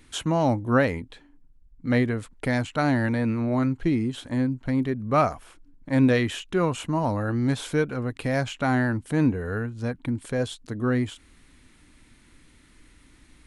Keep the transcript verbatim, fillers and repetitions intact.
small grate made of cast iron in one piece and painted buff, and a still smaller misfit of a cast iron fender that confessed the grace